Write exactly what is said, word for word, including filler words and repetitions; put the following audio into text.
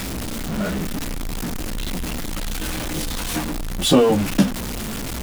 Right. So